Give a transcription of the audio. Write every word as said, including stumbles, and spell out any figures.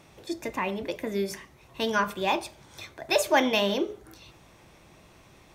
just a tiny bit because it was hanging off the edge. But this one name